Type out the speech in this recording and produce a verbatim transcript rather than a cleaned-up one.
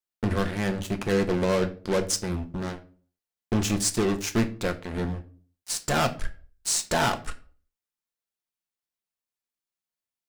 In her hand she carried a large blood-stained knife, and she still shrieked after him, "Stop! Stop!"